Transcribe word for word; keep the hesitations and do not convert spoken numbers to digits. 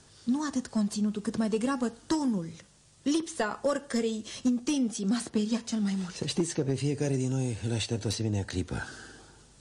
Nu atât conținutul, cât mai degrabă tonul. Lipsa oricărei intenții m-a speriat cel mai mult. Să știți că pe fiecare din noi îl aștept o asemenea clipă.